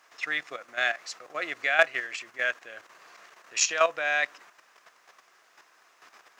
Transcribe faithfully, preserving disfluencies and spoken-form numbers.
three foot max. But what you've got here is you've got the, the shell back